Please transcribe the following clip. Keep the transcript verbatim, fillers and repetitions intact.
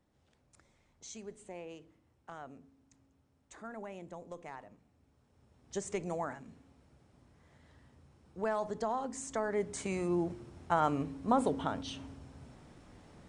she would say, um, turn away and don't look at him. Just ignore him. Well, the dogs started to um, muzzle punch.